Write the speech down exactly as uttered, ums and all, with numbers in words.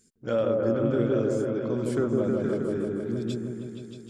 Ya benim de öyle aslında konuşuyorum ben de. Gün için.